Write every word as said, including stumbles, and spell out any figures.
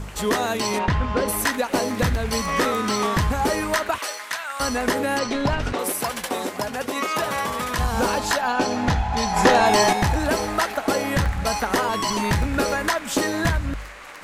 شوية بس ده عندنا بالدنيا. ايوه بحبها انا من اجلك خصمت البنات التانية. بعشقها انك تتزايد لما تعيط بتعادني ما بنامش الا